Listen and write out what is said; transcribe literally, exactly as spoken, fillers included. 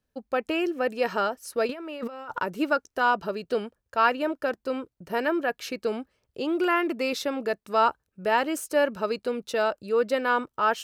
पटेल् वर्यः स्वयमेव अधिवक्ता भवितुं, कार्यं कर्तुं, धनं रक्षितुं, इङ्ग्लेण्ड् देशं गत्वा ब्यारिस्टर् भवितुं च योजनाम् आश्।